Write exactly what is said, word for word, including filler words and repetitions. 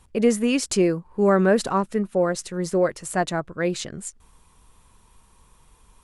It is these two who are most often forced to resort to such operations.